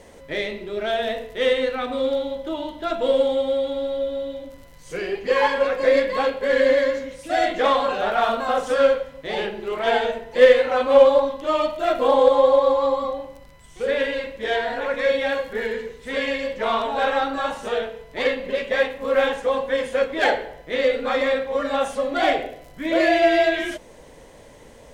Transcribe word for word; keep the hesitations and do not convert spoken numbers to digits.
Enduré eravamo tutto bon. C'est bien que d'Alpes, c'est Jean la ramasse. Enduré eravamo tutto bon. C'est Pierre qui a pu, c'est Jean la ramasse. Une briquette pour escomper ce pied, et maillet pour l'assommer. Vive!